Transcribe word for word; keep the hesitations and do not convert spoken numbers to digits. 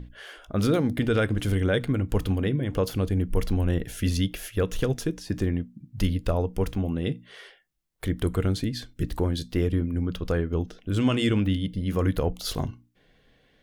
En dus, je kunt dat eigenlijk een beetje vergelijken met een portemonnee, maar in plaats van dat in je portemonnee fysiek fiat geld zit, zit er in je digitale portemonnee cryptocurrencies, bitcoins, Ethereum, noem het wat je wilt. Dus een manier om die, die valuta op te slaan.